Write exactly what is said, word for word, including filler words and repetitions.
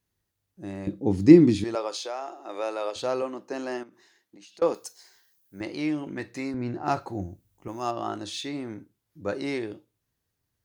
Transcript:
עובדים בשביל הרשע, אבל הרשע לא נותן להם לשתות. מעיר מתים ינעקו, כלומר האנשים בעיר